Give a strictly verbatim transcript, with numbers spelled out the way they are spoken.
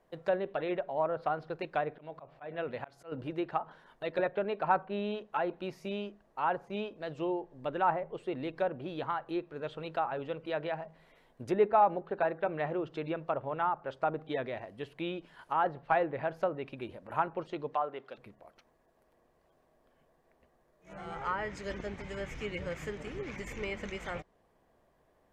Collector ने parade और सांस्कृतिक कार्यक्रमों का फाइनल रिहर्सल भी देखा। वहीं कलेक्टर ने कहा कि आईपीसी आरसी में जो बदला है उसे लेकर भी यहां एक प्रदर्शनी का आयोजन किया गया है। जिले का मुख्य कार्यक्रम नेहरू स्टेडियम पर होना प्रस्तावित किया गया है, जिसकी आज फाइल रिहर्सल देखी गई है। बुरहानपुर से गोपाल देवकर की रिपोर्ट। आज गणतंत्र दिवस की रिहर्सल थी जिसमें सभी